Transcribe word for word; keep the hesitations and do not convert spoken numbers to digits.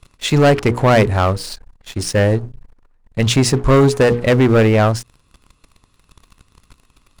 She liked a quiet house, she said, and she supposed that everybody else